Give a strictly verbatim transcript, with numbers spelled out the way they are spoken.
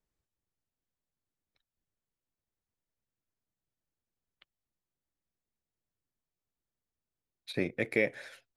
Sí, es que